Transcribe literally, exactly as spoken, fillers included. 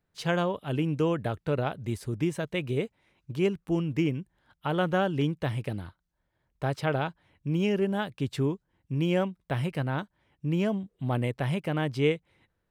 ᱪᱷᱟᱲᱟᱣ, ᱟᱹᱞᱤᱧ ᱫᱚ ᱰᱟᱠᱛᱚᱨᱟᱜ ᱫᱤᱥᱦᱩᱫᱤᱥ ᱟᱛᱮᱜᱮ ᱜᱮᱞ ᱯᱩᱱ ᱫᱤᱱ ᱟᱞᱟᱫᱟ ᱞᱤᱧ ᱛᱟᱦᱮᱸ ᱠᱟᱱᱟ ᱾ ᱛᱟᱪᱷᱟᱲᱟ ᱱᱤᱭᱟᱹ ᱨᱮᱱᱟᱜ ᱠᱤᱪᱷᱩ ᱱᱤᱭᱟᱹᱢ ᱛᱟᱦᱮᱸ ᱠᱟᱱᱟ ᱾ ᱱᱤᱭᱟᱹᱢ ᱢᱟᱱᱮ ᱛᱟᱦᱮᱸ ᱠᱟᱱᱟ ᱡᱮ